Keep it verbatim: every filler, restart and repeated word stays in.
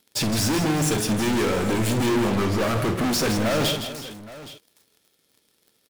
Si vous aimez cette idée de vidéo où on me voit un peu plus à l'image,